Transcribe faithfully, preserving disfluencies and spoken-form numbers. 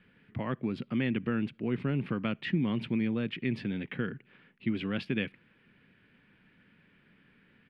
Park was Amanda Burns' boyfriend for about two months when the alleged incident occurred. He was arrested after